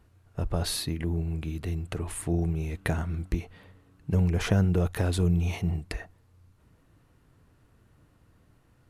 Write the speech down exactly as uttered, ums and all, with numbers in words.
a passi lunghi dentro fumi e campi, non lasciando a caso niente.